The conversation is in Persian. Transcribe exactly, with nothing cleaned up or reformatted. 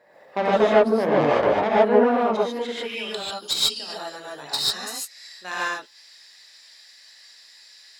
اول گفتش که این اتاق کوچیکی که حالا مال بچه هست و